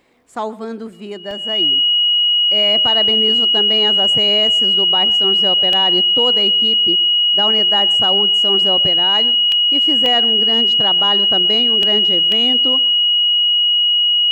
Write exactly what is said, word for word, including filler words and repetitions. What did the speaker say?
salvando vidas aí. É, parabenizo também as A C S do bairro São José Operário e toda a equipe da Unidade de Saúde São José Operário, que fizeram um grande trabalho também, um grande evento.